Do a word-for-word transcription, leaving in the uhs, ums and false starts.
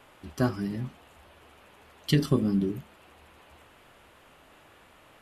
Rue Tarayre, quatre-vingt-deux